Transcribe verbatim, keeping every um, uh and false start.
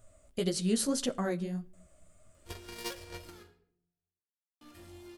It is useless to argue.